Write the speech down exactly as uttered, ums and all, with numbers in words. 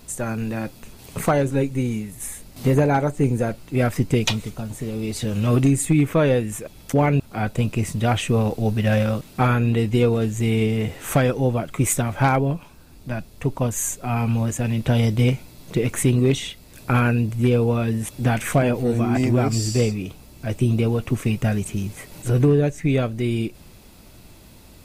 understand that fires like these, there's a lot of things that we have to take into consideration. Now, these three fires, one I think is Joshua Obadiah, and there was a fire over at Christoph Harbour that took us almost an entire day to extinguish, and there was that fire Very over at Ramsbury. I think there were two fatalities. So those are three of the